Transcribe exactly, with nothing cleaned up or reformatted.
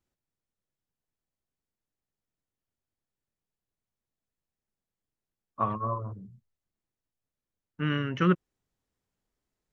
哦，嗯，就是